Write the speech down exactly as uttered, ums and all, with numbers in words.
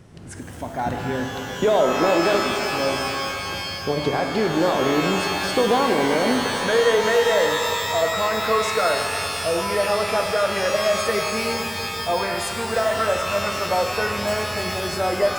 Let's get the fuck out of here. Yo, no, we gotta... Like that? Dude, no, dude, he's still down there, man. Mayday, mayday. Uh, calling Coast Guard. Uh, we need a helicopter out here ASAP. Uh, we have a scuba diver that's been there for about thirty minutes and has uh, yet